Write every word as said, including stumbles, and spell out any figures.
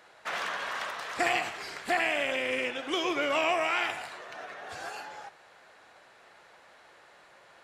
Hey, hey, the blues is all right.